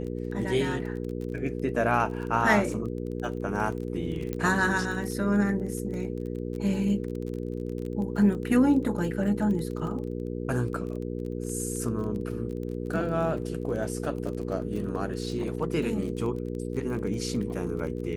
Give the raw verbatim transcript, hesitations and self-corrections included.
原因探ってたら、ああ、そのだったなっていう感じでした。ああ、そうなんですね。へえ。おあの、病院とか行かれたんですか？あ、なんか、その物価が結構安かったとかいうのもあるし、ホテルに常駐してるなんか医師みたいのがいて、